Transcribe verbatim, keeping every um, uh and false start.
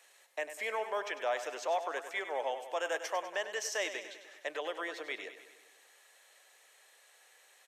and funeral merchandise that is offered at funeral homes, but at a tremendous savings, and delivery is immediate.